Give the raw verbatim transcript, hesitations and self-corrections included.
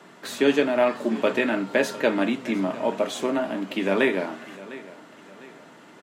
Direcció general competent en pesca marítima o persona en qui delega.